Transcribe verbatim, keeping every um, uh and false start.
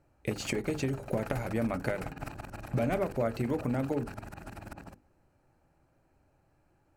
ekicweka ekirikukwata aha by'amagara bana bakwatirwe okunaga obu